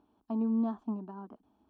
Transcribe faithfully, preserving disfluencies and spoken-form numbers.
I knew nothing about it.